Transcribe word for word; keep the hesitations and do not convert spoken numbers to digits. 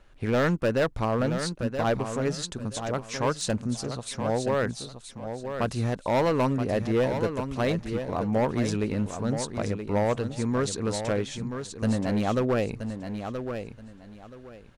He learned by their parlance and Bible phrases to construct short sentences of small words. But he had all along the idea that the plain people are more easily influenced by a broad and humorous illustration than in any other way.